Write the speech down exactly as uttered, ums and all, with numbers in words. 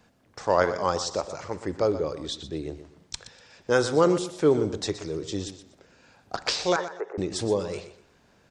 private eye stuff that Humphrey Bogart used to be in. Now, there's one film in particular which is a classic in its way,